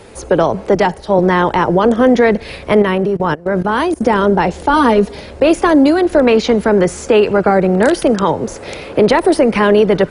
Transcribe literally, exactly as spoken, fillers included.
Hospital. The death toll now at one hundred ninety-one, revised down by five based on new information from the state regarding nursing homes. In Jefferson County, the